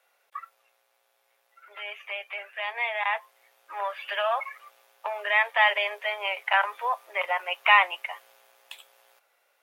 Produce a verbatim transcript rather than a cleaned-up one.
Desde temprana edad mostró un gran talento en el campo de la mecánica.